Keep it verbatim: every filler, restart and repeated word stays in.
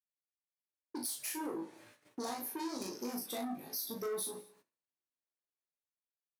It's true. Life really is generous to those who